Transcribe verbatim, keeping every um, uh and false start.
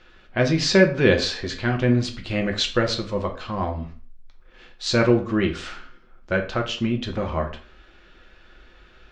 As he said this, his countenance became expressive of a calm, settled grief that touched me to the heart.